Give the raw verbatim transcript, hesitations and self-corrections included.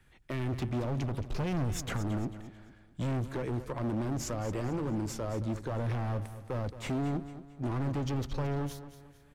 And to be eligible to play in this tournament, you've got, on the men's side and the women's side, you've got to have uh, two non-Indigenous players,